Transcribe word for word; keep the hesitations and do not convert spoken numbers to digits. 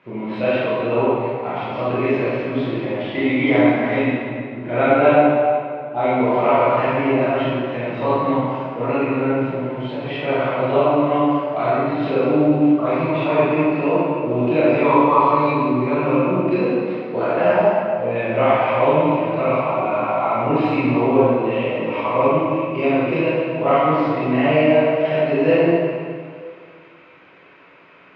في المستشفى وكده اهو، عشان خاطر يسرق الفلوس اللي كان هيشتري بيها محل والكلام ده. ايوه، فراح وقتها هي قفشت فاطمه، والراجل مرمي في المستشفى، حاجه ضلمه، وعايزين تسرقوه وعايزين مش عارف ايه وكده اهو. وطلعت هي واخوها خالد ويلا ابوه وكده. وقتها آه راح الحرامي اعترف على على مرسي ان هو الحرامي بيعمل كده، وراح مرسي في النهايه خد جزاؤه